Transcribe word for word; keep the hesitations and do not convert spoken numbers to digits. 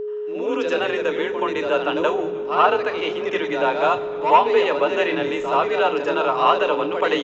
ಮೂರು ಜನರಿಂದ ಬೀಳ್ಕೊಂಡಿದ್ದ ತಂಡವು ಭಾರತಕ್ಕೆ ಹಿಂದಿರುಗಿದಾಗ ಬಾಂಬೆಯ ಬಂದರಿನಲ್ಲಿ ಸಾವಿರಾರು ಜನರ ಆದರವನ್ನು ಪಡೆಯಿತು.